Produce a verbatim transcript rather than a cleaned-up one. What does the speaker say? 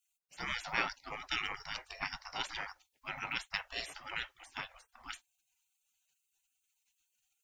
Samas võivad ka madalama toitekahjude tasemed olla lastel piisava nõrkushaiguste vastu.